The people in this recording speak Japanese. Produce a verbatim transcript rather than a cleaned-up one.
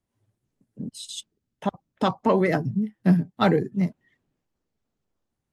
しタタッパーウェアでね。うんあるね。